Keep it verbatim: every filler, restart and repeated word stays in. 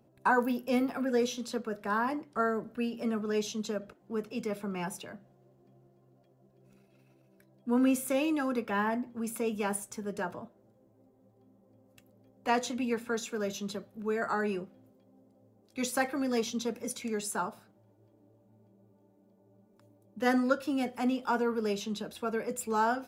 Are we in a relationship with God, or are we in a relationship with a different master? When we say no to God, we say yes to the devil. That should be your first relationship. Where are you? Your second relationship is to yourself. Then looking at any other relationships, whether it's love,